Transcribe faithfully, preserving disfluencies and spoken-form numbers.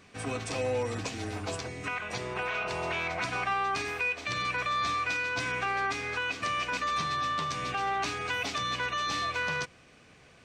what tortures me.